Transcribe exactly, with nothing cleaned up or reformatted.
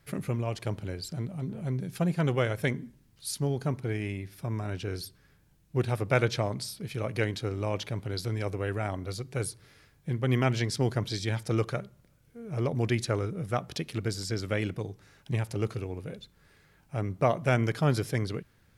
from, from large companies. And, and, and in a funny kind of way, I think small company fund managers would have a better chance, if you like, going to large companies than the other way around. There's, there's in, when you're managing small companies, you have to look at a lot more detail of, of that particular business is available, and you have to look at all of it. Um, but then the kinds of things which